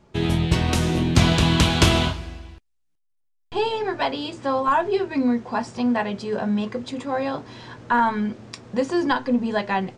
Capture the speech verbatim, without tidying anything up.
Hey everybody! So a lot of you have been requesting that I do a makeup tutorial. Um, this is not going to be like an